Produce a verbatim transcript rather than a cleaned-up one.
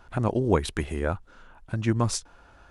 cannot always be here, and you must